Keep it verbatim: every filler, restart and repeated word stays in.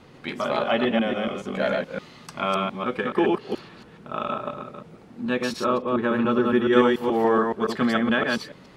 Uh, I didn't know that was the way. Uh, okay, cool. Uh, next up, we have another video for what's coming up next.